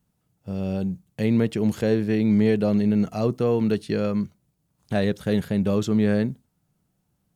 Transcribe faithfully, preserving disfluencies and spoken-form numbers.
Uh, één met je omgeving, meer dan in een auto, omdat je, um, ja, je hebt geen, geen doos om je heen.